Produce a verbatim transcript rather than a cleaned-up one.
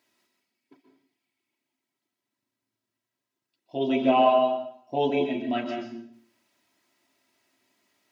Holy God, holy and mighty,